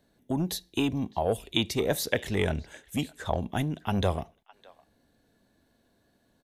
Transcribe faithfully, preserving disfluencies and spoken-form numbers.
und eben auch E T Fs erklären, wie kaum ein anderer.